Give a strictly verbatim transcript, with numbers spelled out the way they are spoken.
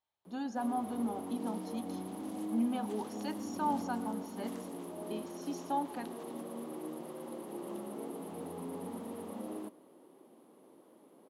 Deux amendements identiques, numéros sept cent cinquante-sept et six cent quatre.